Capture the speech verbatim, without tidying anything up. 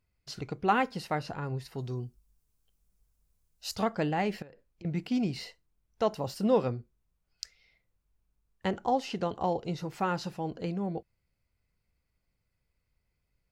menselijke plaatjes waar ze aan moest voldoen. Strakke lijven in bikinis, dat was de norm. En als je dan al in zo'n fase van enorme